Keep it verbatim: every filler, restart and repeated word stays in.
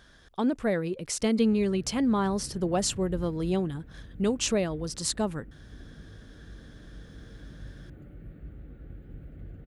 On the prairie, extending nearly ten miles to the westward of Leona, no trail was discovered.